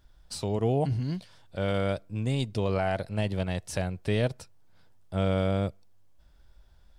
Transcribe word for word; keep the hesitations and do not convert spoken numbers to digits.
szóró, uh-huh. ö, négy dollár negyvenegy centért ö,